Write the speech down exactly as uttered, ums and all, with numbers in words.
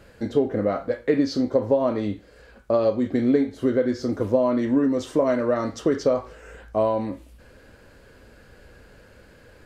And talking about the Edinson Cavani, uh, we've been linked with Edinson Cavani, rumours flying around Twitter. Um,